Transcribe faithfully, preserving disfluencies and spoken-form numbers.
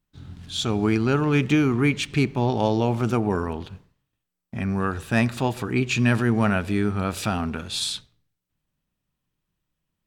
So we literally do reach people all over the world, and we're thankful for each and every one of you who have found us.